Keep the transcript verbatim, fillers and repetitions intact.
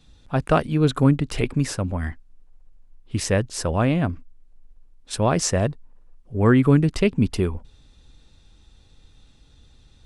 "I thought you was going to take me somewhere." He said, "So I am." So I said, "Where are you going to take me to?"